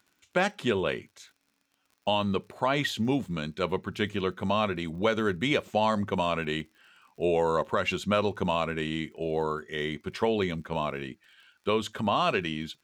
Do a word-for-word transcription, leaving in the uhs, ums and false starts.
speculate on the price movement of a particular commodity, whether it be a farm commodity or a precious metal commodity or a petroleum commodity. Those commodities